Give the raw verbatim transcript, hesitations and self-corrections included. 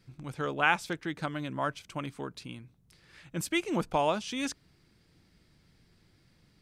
with her last victory coming in March of twenty fourteen. In speaking with Paula, she is